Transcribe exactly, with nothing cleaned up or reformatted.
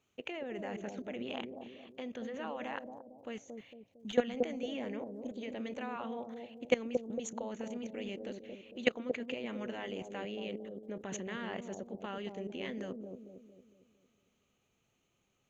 Es que de verdad está súper bien. Entonces ahora, pues yo la entendía, ¿no? Porque yo también trabajo y tengo mis, mis cosas y mis proyectos. Y yo como que, ok, amor, dale, está bien, no pasa nada, estás ocupado, yo te entiendo.